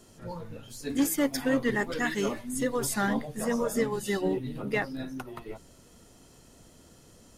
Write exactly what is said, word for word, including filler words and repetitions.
dix-sept rue de la Clarée, zéro cinq, zéro zéro zéro Gap